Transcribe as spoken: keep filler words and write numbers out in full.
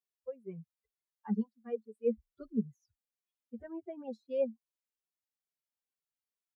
Pois é, a gente vai dizer tudo isso. E também vai mexer